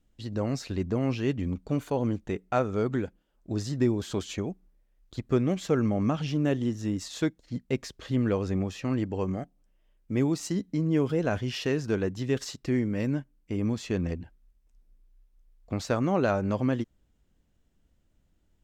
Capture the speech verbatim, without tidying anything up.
évidence les dangers d'une conformité aveugle aux idéaux sociaux qui peut non seulement marginaliser ceux qui expriment leurs émotions librement, mais aussi ignorer la richesse de la diversité humaine et émotionnelle. Concernant la normalité